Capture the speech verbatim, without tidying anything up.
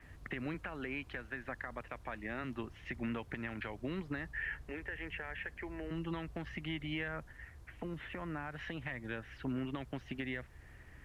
tem muita lei que às vezes acaba atrapalhando, segundo a opinião de alguns, né? Muita gente acha que o mundo não conseguiria funcionar sem regras, o mundo não conseguiria